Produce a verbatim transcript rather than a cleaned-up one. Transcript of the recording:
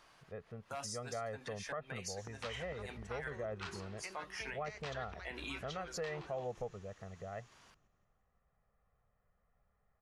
that since Thus, the young guy is so impressionable, he's like, hey, if these older guys are doing it, why can't I? And I'm not saying Caldwell Pope is that kind of guy.